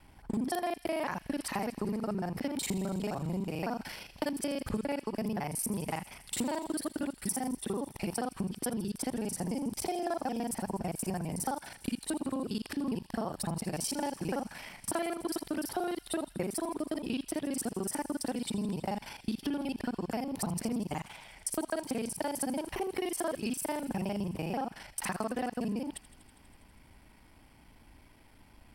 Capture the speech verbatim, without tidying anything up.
운전할 때 앞을 잘 보는 것만큼 중요한 게 없는데요. 현재 돌발 구간이 많습니다. 중앙고속도로 부산 쪽 대저 분기점 이 차로에서는 트레일러 관련 사고 발생하면서 뒤쪽으로 이 킬로미터 정체가 심하고요. 서해안고속도로 서울 쪽 매송부근 일 차로에서도 사고 처리 중입니다. 이 킬로미터 구간 정체입니다. 수도권 제일사선은 판교에서 일산 방향인데요. 작업을 하고 있는